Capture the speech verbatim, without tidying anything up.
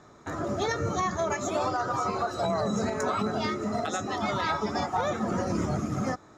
Ilang mga oras yun? Alam na nyo eh.